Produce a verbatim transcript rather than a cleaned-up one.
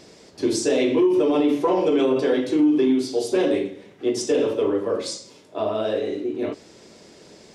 to say move the money from the military to the useful spending instead of the reverse. Uh, you know.